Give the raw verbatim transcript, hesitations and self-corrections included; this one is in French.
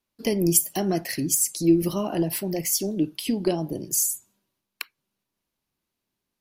botaniste amatrice qui œuvra à la fondation de Kew Gardens.